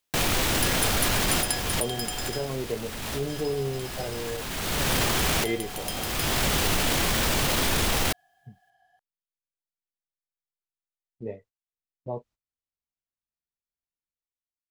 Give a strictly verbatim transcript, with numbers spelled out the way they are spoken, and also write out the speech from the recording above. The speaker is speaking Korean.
저는 그 상황이 되면 인종상의 제일일 것 같아요. 네. 막